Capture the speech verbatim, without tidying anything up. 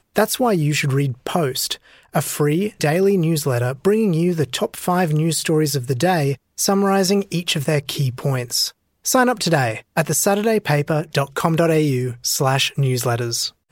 That's why you should read Post, a free daily newsletter bringing you the top five news stories of the day, summarising each of their key points. Sign up today at the saturday paper dot com dot a u slash newsletters.